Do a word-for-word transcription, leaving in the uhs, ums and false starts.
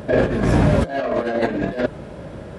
Battle record.